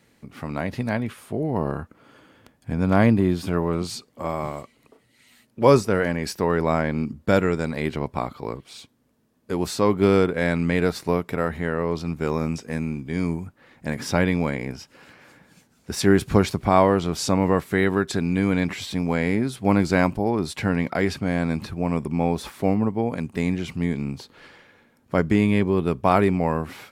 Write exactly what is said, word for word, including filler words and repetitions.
from nineteen ninety-four. In the nineties, there was uh, was there any storyline better than Age of Apocalypse? It was so good and made us look at our heroes and villains in new and exciting ways. The series pushed the powers of some of our favorites in new and interesting ways. One example is turning Iceman into one of the most formidable and dangerous mutants by being able to body morph